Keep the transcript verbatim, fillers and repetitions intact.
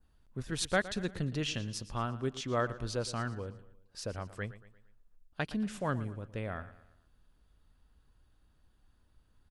"With respect to the conditions upon which you are to possess Arnwood," said Humphrey, "I can inform you what they are.